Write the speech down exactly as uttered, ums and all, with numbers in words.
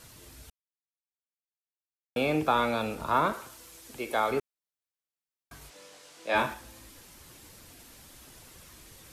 Ini tangan A dikali ya.